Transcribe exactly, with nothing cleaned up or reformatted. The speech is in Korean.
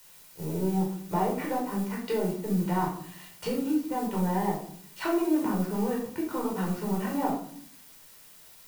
오, 마이크가 장착되어 있습니다. 대기 시간 동안 켜있는 방송을 스피커로 방송을 하면